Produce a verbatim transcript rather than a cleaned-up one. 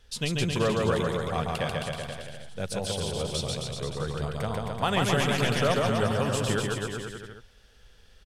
Listening to Grow Great Podcast. That's also the website, grow great dot com. My name is Randy Cantrell. I'm your host here.